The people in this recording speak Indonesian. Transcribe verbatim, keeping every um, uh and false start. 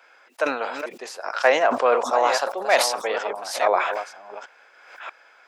Itu loh, kayaknya baru kalah satu match sampai ya kalau nggak salah.